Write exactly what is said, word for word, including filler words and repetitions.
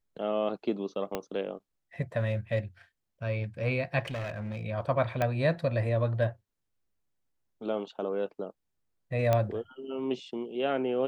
اه اكيد بصراحة مصرية اه. تمام، حلو. طيب هي أكلة م- يعتبر حلويات ولا هي وجبة؟ لا مش حلويات لا. هي وجبة. مش يعني